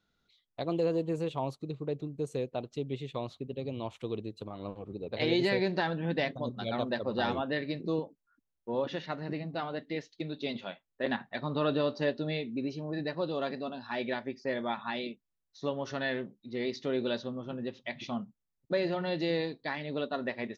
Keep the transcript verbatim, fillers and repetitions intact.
এখন দেখা যাইতেছে সংস্কৃতি ফুটাই তুলতেছে, তার চেয়ে বেশি সংস্কৃতিটাকে নষ্ট করে দিচ্ছে বাংলা মুভিতে, দেখা এই যাইতেছে। জায়গায় কিন্তু আমি তোমার সাথে একমত না, গেট কারণ আপটা দেখো যে ভাই। আমাদের কিন্তু বয়সের সাথে সাথে কিন্তু আমাদের টেস্ট কিন্তু চেঞ্জ হয়, তাই না? এখন ধরো যে হচ্ছে তুমি বিদেশি মুভিতে দেখো যে ওরা কিন্তু অনেক হাই গ্রাফিক্স এর বা হাই স্লো মোশনের যে স্টোরি গুলা, স্লো মোশনের যে অ্যাকশন বা এই ধরনের যে কাহিনীগুলো তারা দেখাইতেছে।